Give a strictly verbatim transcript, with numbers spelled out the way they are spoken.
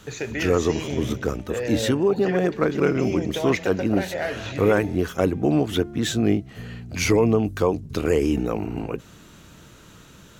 джазовых музыкантов. И сегодня в моей программе мы будем слушать один из ранних альбомов, записанный Джоном Колтрейном.